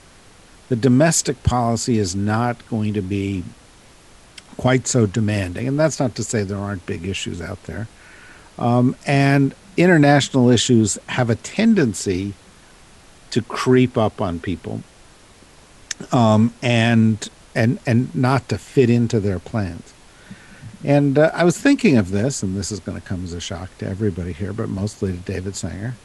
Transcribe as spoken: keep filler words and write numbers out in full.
the domestic policy is not going to be quite so demanding. And that's not to say there aren't big issues out there. Um, and international issues have a tendency to creep up on people um, and and and not to fit into their plans. And uh, I was thinking of this, and this is going to come as a shock to everybody here, but mostly to David Sanger.